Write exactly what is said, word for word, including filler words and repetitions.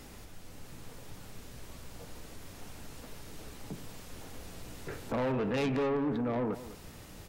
all the Dagos and all the